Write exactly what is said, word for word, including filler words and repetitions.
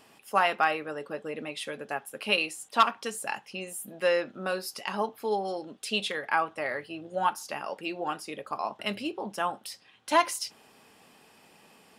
fly it by you really quickly to make sure that that's the case. Talk to Seth. He's the most helpful teacher out there. He wants to help. He wants you to call. And people don't. Text.